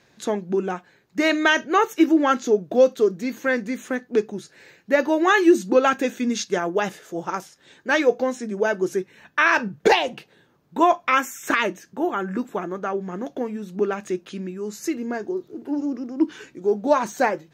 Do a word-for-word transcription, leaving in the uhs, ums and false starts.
Gbola. They might not even want to go to different different kpekus. They go want use Gbola to finish their wife for us. Now you can see the wife go say, I beg, go outside, go and look for another woman. No can use Gbola to kill me. You'll see the man go, you go go outside.